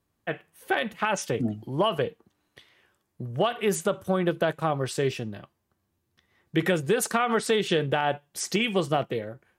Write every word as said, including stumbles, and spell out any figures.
And fantastic. Mm. Love it. What is the point of that conversation now? Because this conversation that Steve was not there,